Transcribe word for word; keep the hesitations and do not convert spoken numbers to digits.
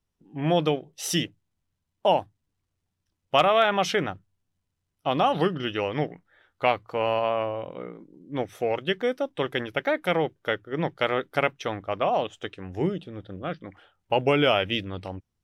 Model C. О, паровая машина. Она выглядела, ну, как, э, ну, Фордик этот, только не такая коробка, ну, кор- коробчонка, да, вот с таким вытянутым, знаешь, ну, поболя видно там.